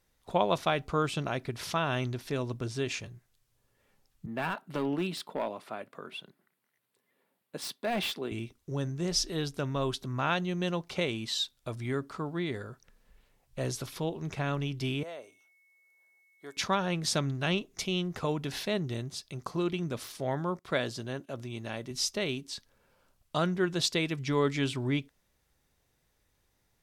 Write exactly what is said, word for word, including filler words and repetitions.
qualified person I could find to fill the position. Not the least qualified person. Especially when this is the most monumental case of your career as the Fulton County D A. You're trying some nineteen co-defendants, including the former President of the United States, under the state of Georgia's RICO.